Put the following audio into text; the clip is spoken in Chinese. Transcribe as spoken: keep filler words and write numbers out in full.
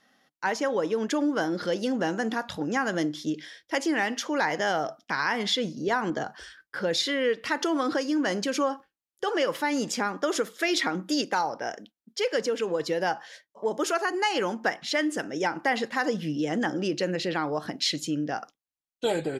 而且我用中文和英文问他同样的问题，他竟然出来的答案是一样的。可是他中文和英文就说都没有翻译腔，都是非常地道的。这个就是我觉得，我不说它内容本身怎么样，但是它的语言能力真的是让我很吃惊的。对对